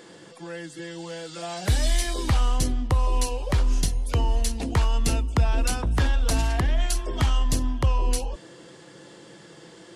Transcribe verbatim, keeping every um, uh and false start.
Crazy with a hey mambo, don't wanna